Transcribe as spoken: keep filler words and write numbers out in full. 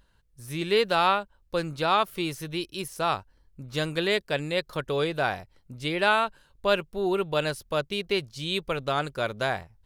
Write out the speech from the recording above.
ज़िले दा पंजाह् फीसदी हिस्सा जंगलें कन्नै खटोए दा ऐ जेह्‌ड़ा भरपूर बनस्पति ते जीव प्रदान करदा ऐ।